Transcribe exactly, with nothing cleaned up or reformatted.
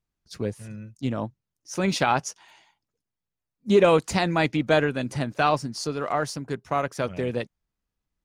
with, mm. you know, slingshots, you know, ten might be better than ten thousand. So there are some good products out right. there that